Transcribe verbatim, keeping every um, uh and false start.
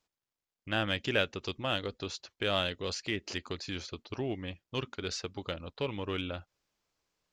Näeme kiletatud majakatust, peaaegu askeetlikult sisustatud ruumi, nurkadesse pugenud tolmurulle.